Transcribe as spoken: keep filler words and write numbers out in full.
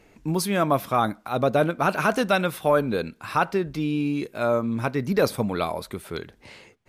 muss mich ja mal fragen, aber deine, hatte deine Freundin, hatte die, ähm, hatte die das Formular ausgefüllt?